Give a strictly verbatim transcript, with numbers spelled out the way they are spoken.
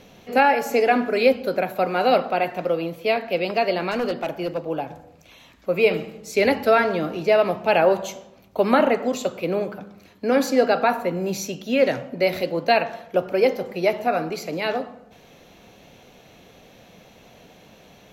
Está ese gran proyecto transformador para esta provincia que venga de la mano del Partido Popular. Pues bien, si en estos años, y ya vamos para ocho, con más recursos que nunca, no han sido capaces ni siquiera de ejecutar los proyectos que ya estaban diseñados,